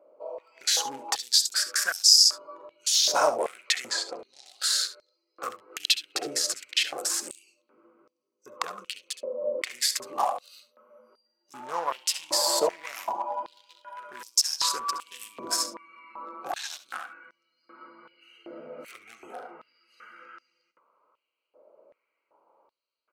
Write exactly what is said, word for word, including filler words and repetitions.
The sweet taste of success, the sour taste of loss, the bitter taste of jealousy, the delicate taste of love. We know our tastes so well, we attach them to things that have none. Familiar.